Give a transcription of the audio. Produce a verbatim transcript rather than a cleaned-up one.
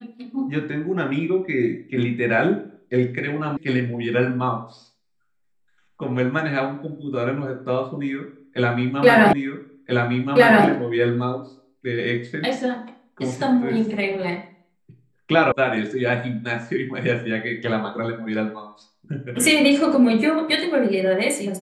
Yo tengo un amigo que, que literal, él creó una que le moviera el mouse. Como él manejaba un computador en los Estados Unidos, en la misma Claro, máquina, en la misma máquina le claro, movía el mouse de Excel, eso, eso como si está muy entonces, increíble. claro, claro, él se iba al gimnasio y me decía que, que la máquina le moviera el mouse. Sí, dijo como yo, yo tengo habilidades y las